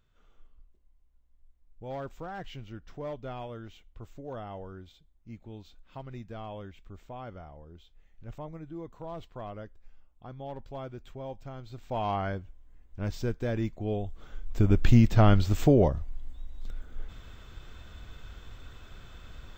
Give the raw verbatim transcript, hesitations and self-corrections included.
Well, our fractions are twelve dollars per four hours equals how many dollars per five hours. And if I'm going to do a cross product, I multiply the twelve times the five, and I set that equal to the P times the four.